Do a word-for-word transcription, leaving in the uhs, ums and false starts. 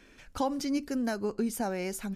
검진이 끝나고 의사회에 상